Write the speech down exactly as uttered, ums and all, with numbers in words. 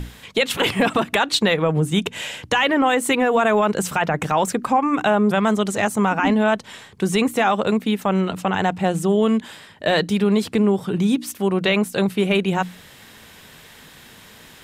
Jetzt sprechen wir aber ganz schnell über Musik. Deine neue Single What I Want ist Freitag rausgekommen. Ähm, wenn man so das erste Mal reinhört, du singst ja auch irgendwie von, von einer Person, äh, die du nicht genug liebst, wo du denkst irgendwie, hey, die hat